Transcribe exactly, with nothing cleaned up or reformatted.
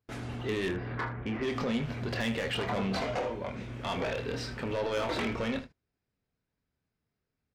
is easy to clean. The tank actually comes, oh, I'm, I'm bad at this, comes all the way off so you can clean it.